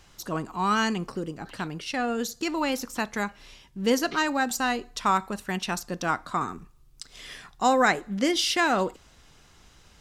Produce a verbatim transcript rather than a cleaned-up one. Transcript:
going on, including upcoming shows, giveaways, et cetera, visit my website, talk with francesca dot com. All right, this show